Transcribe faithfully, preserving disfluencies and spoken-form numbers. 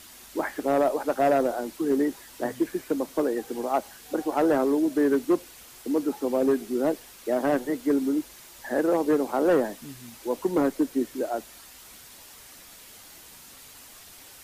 wax shaqaala wax dhaqaalaana aan ku helin laakiin si samafal iyo tabarucaad marka waxaa leeyahay lagu dayro god ummadda Soomaaliyeed guud ahaan gaar ahaan reer Galmudug xeerar been waxaa leeyahay waa ku mahadsantihiin sida aad